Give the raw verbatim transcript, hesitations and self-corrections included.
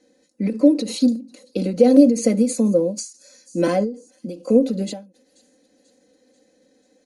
Le comte Philippe est le dernier de sa descendance, mâle des comtes de Jarny.